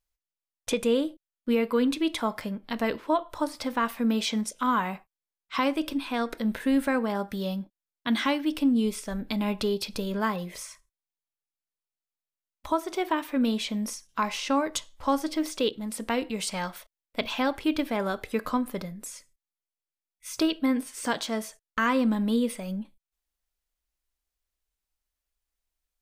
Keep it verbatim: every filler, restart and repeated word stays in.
Today, we are going to be talking about what positive affirmations are, how they can help improve our well-being, and how we can use them in our day-to-day lives. Positive affirmations are short, positive statements about yourself that help you develop your confidence. Statements such as, "I am amazing,"